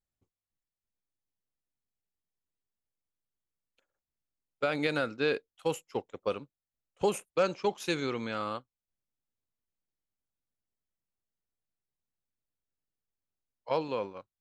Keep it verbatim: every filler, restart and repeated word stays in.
Ben genelde tost çok yaparım. Tost ben çok seviyorum ya. Allah Allah.